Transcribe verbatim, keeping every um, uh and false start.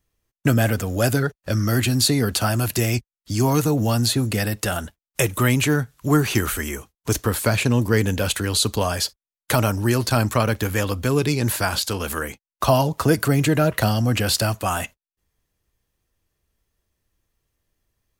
No matter the weather, emergency, or time of day, you're the ones who get it done. At Grainger, we're here for you with professional-grade industrial supplies. Count on real-time product availability and fast delivery. Call, click Grainger dot com, or just stop by.